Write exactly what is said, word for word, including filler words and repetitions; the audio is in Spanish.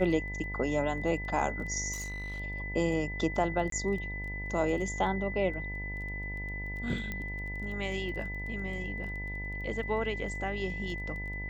eléctrico y hablando de carros, eh, ¿qué tal va el suyo? ¿Todavía le está dando guerra? Ni me diga, ni me diga. Ese pobre ya está viejito.